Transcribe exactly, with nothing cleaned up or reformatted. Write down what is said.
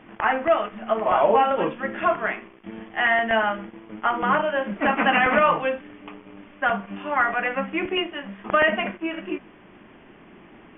I wrote a lot wow. while I was recovering, and um, a lot of the stuff that I wrote was subpar, but I have a few pieces, but I think a few of the pieces